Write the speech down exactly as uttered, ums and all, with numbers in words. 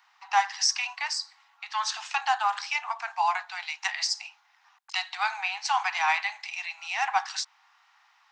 en tyd geskenk is, het ons gevind dat daar geen openbare toilette is nie. Dit dwing mense om by die heiding te urineer wat